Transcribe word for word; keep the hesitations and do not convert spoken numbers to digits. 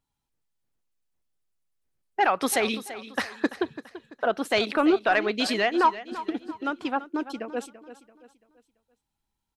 Però tu sei, Però tu sei, Però tu sei il conduttore, puoi decidere no, no, non ti, va, non ti do questo.